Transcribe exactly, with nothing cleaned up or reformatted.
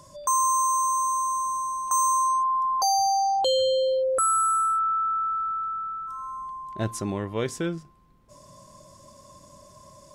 Add some more voices.